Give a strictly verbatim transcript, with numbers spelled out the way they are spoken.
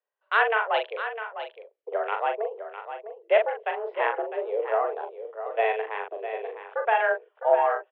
I'm not like you. I'm not like you. You're not like me. You're not like me. Different things happen to you growing up than happen then for better or